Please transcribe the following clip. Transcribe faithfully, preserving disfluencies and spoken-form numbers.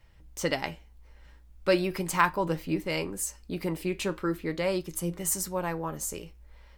today. But you can tackle the few things. You can future-proof your day. You could say, this is what I want to see.